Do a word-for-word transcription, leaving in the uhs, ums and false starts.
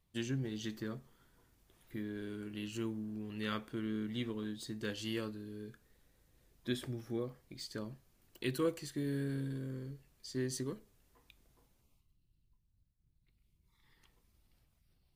des jeux, mais G T A. Que les jeux où on est un peu libre, c'est d'agir, de, de se mouvoir, et cetera. Et toi, qu'est-ce que. C'est c'est quoi?